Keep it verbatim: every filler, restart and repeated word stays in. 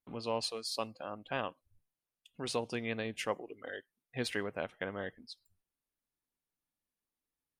was also a sundown town, resulting in a troubled Ameri- history with African Americans.